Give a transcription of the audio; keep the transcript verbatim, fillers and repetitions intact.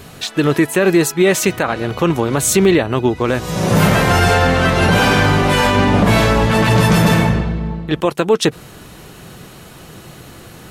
Del notiziario di S B S Italian, con voi Massimiliano Gugole. Il portavoce